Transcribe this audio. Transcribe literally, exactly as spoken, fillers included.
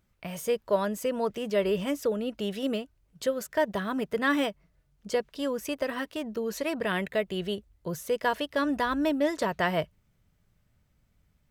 ऐसे कौन से मोती जड़े हैं सोनी टीवी में जो उसका दाम इतना है, जबकि उसी तरह के दूसरे ब्रांड का टीवी उससे काफ़ी कम दाम में मिल जाता है?